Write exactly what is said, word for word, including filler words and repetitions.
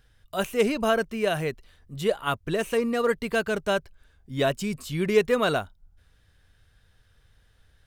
असेही भारतीय आहेत जे आपल्या सैन्यावर टीका करतात याची चीड येते मला.